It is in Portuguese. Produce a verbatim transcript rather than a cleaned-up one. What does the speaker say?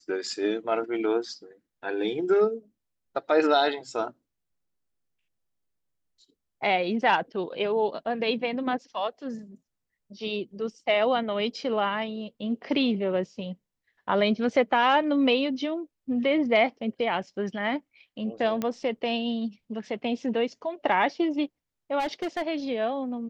Deve ser maravilhoso também. Além do, da paisagem só. É, exato. Eu andei vendo umas fotos de, do céu à noite lá, e- incrível, assim. Além de você estar no meio de um deserto, entre aspas, né? Então Uhum. você tem você tem esses dois contrastes e eu acho que essa região, no,